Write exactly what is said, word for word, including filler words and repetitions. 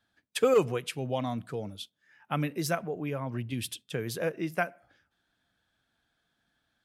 two of which were one-on corners. I mean, is that what we are reduced to? Is, uh, is that